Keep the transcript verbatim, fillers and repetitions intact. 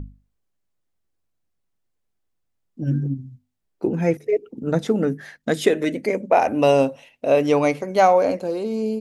Ừ. Ừ. Cũng hay phết, nói chung là nói chuyện với những cái bạn mà ờ, nhiều ngành khác nhau ấy anh thấy